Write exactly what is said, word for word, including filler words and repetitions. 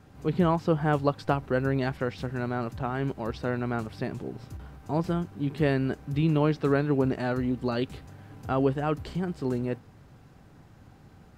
We can also have Lux stop rendering after a certain amount of time or a certain amount of samples. Also, you can denoise the render whenever you'd like uh, without canceling it.